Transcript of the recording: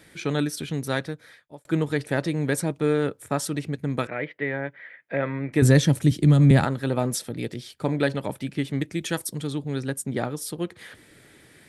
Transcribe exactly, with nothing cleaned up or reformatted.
journalistischen Seite oft genug rechtfertigen. Weshalb befasst du dich mit einem Bereich, der, ähm, gesellschaftlich immer mehr an Relevanz verliert? Ich komme gleich noch auf die Kirchenmitgliedschaftsuntersuchung des letzten Jahres zurück.